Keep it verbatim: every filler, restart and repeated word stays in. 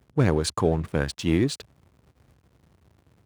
Where was corn first used?